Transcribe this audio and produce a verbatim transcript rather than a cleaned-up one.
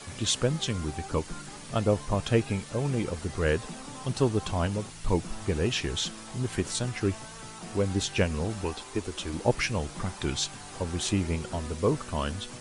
dispensing with the cup and of partaking only of the bread until the time of Pope Gelasius in the fifth century, when this general but hitherto optional practice of receiving under both kinds